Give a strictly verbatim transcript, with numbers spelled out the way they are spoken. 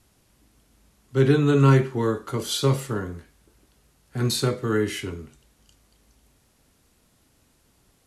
But in the night work of suffering and separation,